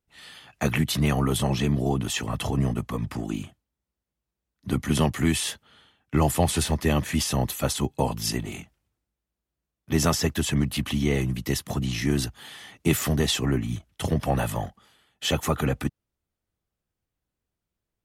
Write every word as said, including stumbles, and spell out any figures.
agglutiné en losange émeraude sur un trognon de pommes pourries. De plus en plus, l'enfant se sentait impuissante face aux hordes zélées. Les insectes se multipliaient à une vitesse prodigieuse et fondaient sur le lit, trompe en avant, chaque fois que la petite